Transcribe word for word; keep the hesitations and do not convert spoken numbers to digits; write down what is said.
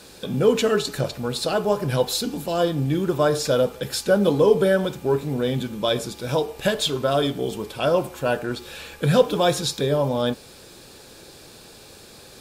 At no charge to customers, Cyblock can help simplify new device setup, extend the low bandwidth working range of devices to help pets or valuables with tile trackers, and help devices stay online.